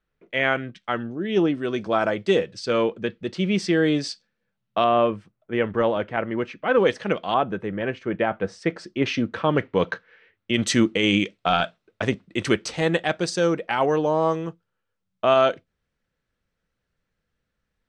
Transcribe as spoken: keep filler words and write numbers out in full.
And I'm really, really glad I did. So the, the T V series of The Umbrella Academy, which, by the way, it's kind of odd that they managed to adapt a six-issue comic book into a, uh, I think, into a ten-episode, hour-long uh,